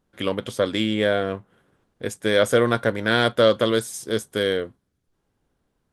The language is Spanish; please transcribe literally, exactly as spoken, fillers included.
kilómetros al día, este, hacer una caminata, o tal vez, este,